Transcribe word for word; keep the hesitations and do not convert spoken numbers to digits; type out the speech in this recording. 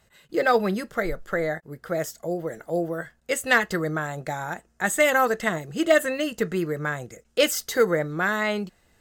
You know, when you pray a prayer request over and over, it's not to remind God. I say it all the time. He doesn't need to be reminded. It's to remind